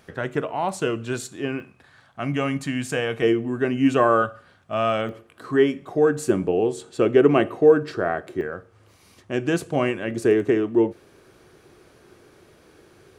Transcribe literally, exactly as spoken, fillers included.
I could also just, in, I'm going to say, okay, we're going to use our uh, create chord symbols. So I go to my chord track here. At this point, I can say, okay, we'll